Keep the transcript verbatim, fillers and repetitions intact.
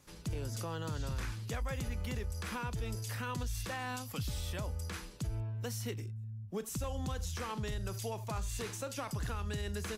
Hey, what's going on, on? Y'all ready to get it poppin', comma style? For sure. Let's hit it. With so much drama in the four five six, I drop a comma in this